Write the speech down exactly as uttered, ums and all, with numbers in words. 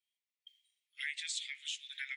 I just have a show that I